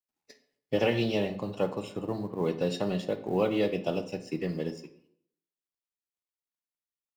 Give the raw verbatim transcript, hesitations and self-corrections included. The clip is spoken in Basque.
Erreginaren kontrako zurrumurru eta esamesak ugariak eta latzak ziren bereziki.